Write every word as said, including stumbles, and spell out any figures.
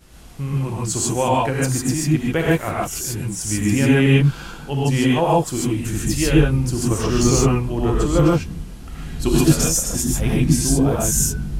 und zuvor auch ganz gezielt die Backups ins Visier nehmen, um sie auch zu infizieren, zu verschlüsseln oder zu löschen. So ist das, das ist eigentlich so, als